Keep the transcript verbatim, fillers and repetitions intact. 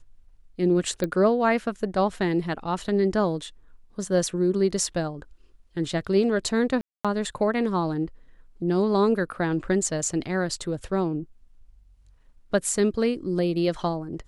in which the girl wife of the Dauphin had often indulged, was thus rudely dispelled, and Jacqueline returned to her father's court in Holland, no longer crown princess and heiress to a throne, but simply Lady of Holland.